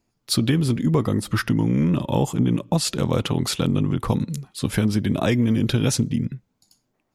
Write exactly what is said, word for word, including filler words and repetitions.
Zudem sind Übergangsbestimmungen auch in den Osterweiterungsländern willkommen, sofern sie den eigenen Interessen dienen.